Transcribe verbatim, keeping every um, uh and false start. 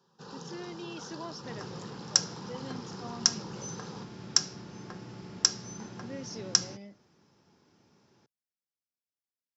普通に過ごしてると全然使わないんで。ですよね。